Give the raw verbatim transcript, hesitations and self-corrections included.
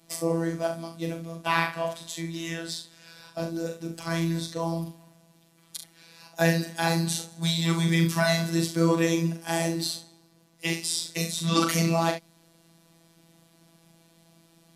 story about my, you know, my back after two years, and the, the pain has gone. And and we you know, we've been praying for this building, and it's it's looking like